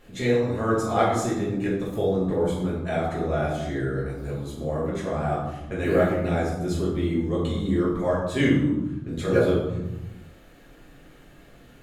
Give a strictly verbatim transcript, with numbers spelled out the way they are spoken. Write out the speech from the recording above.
Jalen Hurts obviously didn't get the full endorsement after last year, and it was more of a tryout, and they recognized that this would be rookie year part two in terms yep. of